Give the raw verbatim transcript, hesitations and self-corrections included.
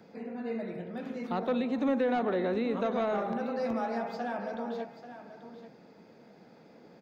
लिखित में भी हाँ तो लिखित में देना पड़ेगा जी। तब हमने तो हमारे अफसर हमने तो उनसे